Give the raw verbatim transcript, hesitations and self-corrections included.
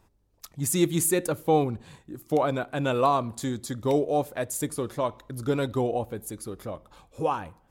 You see, if you set a phone for an, an alarm to, to go off at six o'clock, it's going to go off at six o'clock. Why?